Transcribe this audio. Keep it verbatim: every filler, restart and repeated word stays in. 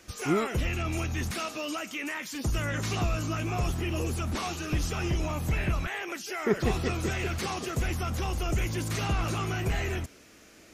Hit him with this double like an action stir. Your flow is like most people who supposedly show you on film. Amateur. Cultivate a culture based on cultivate your scum. Dominated.